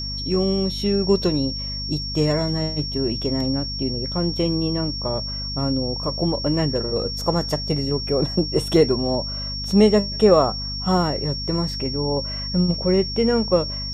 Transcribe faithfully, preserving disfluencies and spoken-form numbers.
よん週ごとに行ってやらないといけないなっていうので、完全になんか、あの、囲ま、なんだろう、捕まっちゃってる状況なんですけれども、爪だけは、はい、やってますけど、でもこれってなんか、